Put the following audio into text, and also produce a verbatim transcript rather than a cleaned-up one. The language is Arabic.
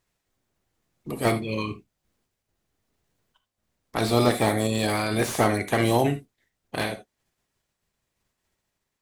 بجد. عايز اقول لك يعني آه، لسه من كام يوم. آه،